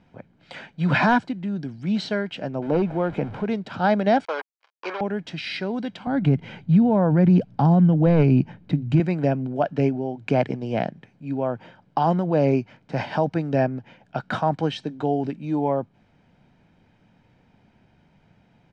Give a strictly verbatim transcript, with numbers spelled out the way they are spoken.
You have to do the research and the legwork and put in time and effort in order to show the target you are already on the way to giving them what they will get in the end. You are on the way to helping them accomplish the goal that you are